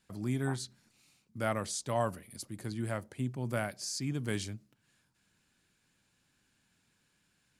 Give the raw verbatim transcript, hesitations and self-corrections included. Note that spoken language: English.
leaders that are starving. It's because you have people that see the vision,